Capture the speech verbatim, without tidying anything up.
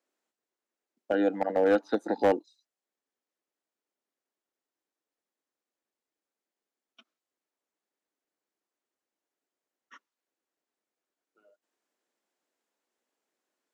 هي المعنويات صفر خالص.